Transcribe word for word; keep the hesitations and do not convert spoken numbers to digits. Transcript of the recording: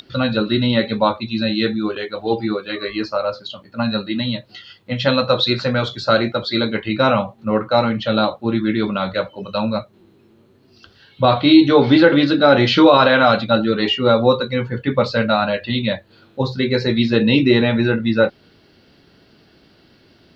इतना जल्दी नहीं है कि बाकी चीज़ें ये भी हो जाएगा वो भी हो जाएगा, ये सारा सिस्टम इतना जल्दी नहीं है। इंशाल्लाह तफसील से मैं उसकी सारी तफसील इकट्ठी कर रहा हूँ, नोट कर रहा हूँ, इंशाल्लाह पूरी वीडियो बना के आपको बताऊंगा। बाकी जो विजिट वीज़ा का रेशियो आ रहा है ना, आजकल जो रेशियो है वो तकरीबन फिफ्टी परसेंट आ रहा है, ठीक है। उस तरीके से वीज़े नहीं दे रहे हैं विजिट वीज़ा